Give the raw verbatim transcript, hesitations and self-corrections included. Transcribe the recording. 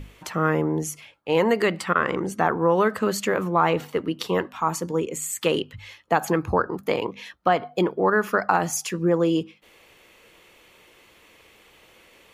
times and the good times, that roller coaster of life that we can't possibly escape. That's an important thing. But in order for us to really